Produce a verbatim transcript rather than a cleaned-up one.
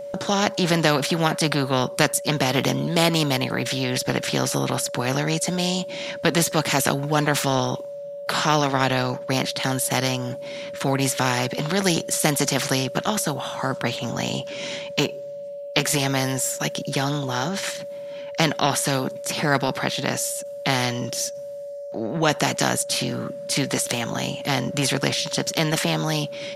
plot, even though if you want to Google, that's embedded in many, many reviews, but it feels a little spoilery to me. But this book has a wonderful Colorado ranch town setting, forties vibe, and really sensitively, but also heartbreakingly, it examines like young love and also terrible prejudice and what that does to to this family and these relationships in the family